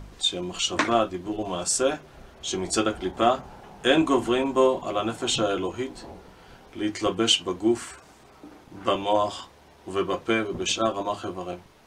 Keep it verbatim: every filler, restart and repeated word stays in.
שמחשבה, דיבור ומעשה, שמצד הקליפה אין גוברים בו על הנפש האלוהית להתלבש בגוף, במוח ובפה ובשאר רמ"ח איברים.